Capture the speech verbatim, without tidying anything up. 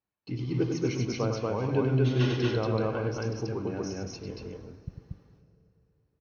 Die Liebe zwischen zwei Freundinnen bildete dabei eines der populärsten Themen.